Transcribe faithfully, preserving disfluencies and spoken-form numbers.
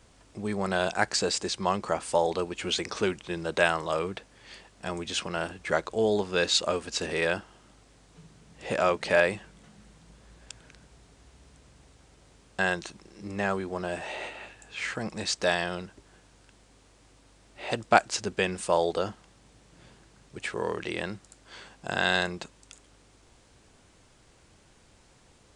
we want to access this Minecraft folder which was included in the download, and we just want to drag all of this over to here, hit OK, and now we want to shrink this down, head back to the bin folder which we're already in, and